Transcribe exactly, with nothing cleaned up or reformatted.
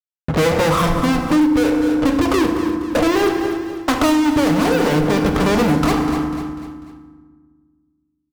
情報発信していて、結局このアカウントで何を教えてくれるのか